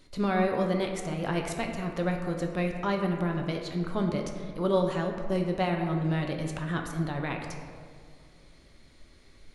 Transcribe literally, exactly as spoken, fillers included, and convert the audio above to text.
Tomorrow or the next day, I expect to have the records of both Ivan Abramovich and Condit. It will all help, though the bearing on the murder is perhaps indirect.